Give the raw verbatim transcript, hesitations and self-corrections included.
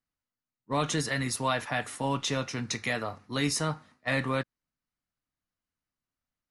Rogers and his wife had four children together: Lisa, Edward,